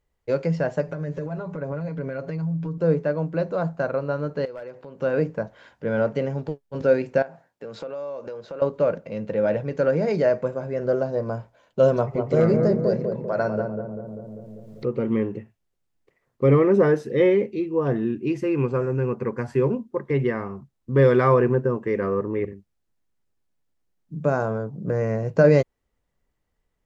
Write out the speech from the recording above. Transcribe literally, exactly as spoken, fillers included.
Digo que sea exactamente bueno, pero es bueno que primero tengas un punto de vista completo a estar rondándote de varios puntos de vista. Primero tienes un pu- punto de vista de un solo, de un solo autor entre varias mitologías y ya después vas viendo las demás, los demás Sí, puntos de vista y claro, puedes ir comparando. totalmente. Pero bueno, sabes, Eh, igual, y seguimos hablando en otra ocasión, porque ya veo la hora y me tengo que ir a dormir. Va, me- me- está bien.